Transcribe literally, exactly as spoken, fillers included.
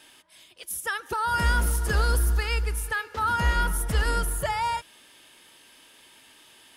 It's time for us to speak, it's time for us to say.